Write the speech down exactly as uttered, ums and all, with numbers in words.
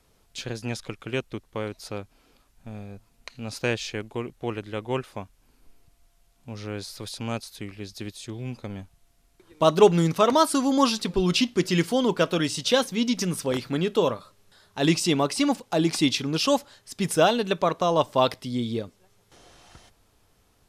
через несколько лет тут появится э, настоящее голь- поле для гольфа, уже с восемнадцатью или с девятью лунками. Подробную информацию вы можете получить по телефону, который сейчас видите на своих мониторах. Алексей Максимов, Алексей Чернышов, специально для портала Факт точка е е.